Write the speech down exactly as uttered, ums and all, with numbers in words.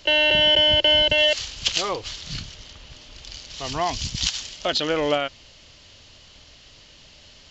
Oh, I'm wrong. Oh, it's a little... Uh